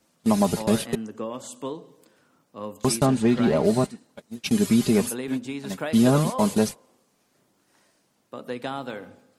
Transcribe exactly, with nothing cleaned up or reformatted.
nochmal bekräftigt. Russland will die eroberten ukrainischen Gebiete jetzt annektieren und lässt